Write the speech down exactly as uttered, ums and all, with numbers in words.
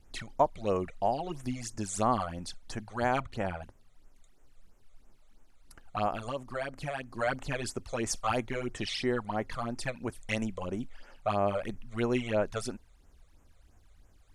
to upload all of these designs to GrabCAD. Uh, I love GrabCAD. GrabCAD is the place I go to share my content with anybody. Uh, it really uh, doesn't